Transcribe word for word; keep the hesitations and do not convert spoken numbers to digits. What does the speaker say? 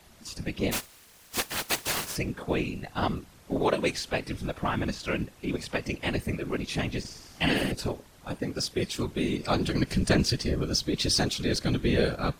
Just to begin, Sing Queen, um, what are we expecting from the Prime Minister, and are you expecting anything that really changes anything at all? I think the speech will be, I'm going to condense it here, but the speech essentially is going to be a, a